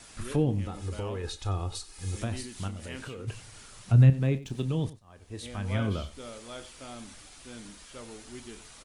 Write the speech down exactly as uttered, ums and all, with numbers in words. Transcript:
performed that laborious task in the best manner they could, and then made to the north side of Hispaniola.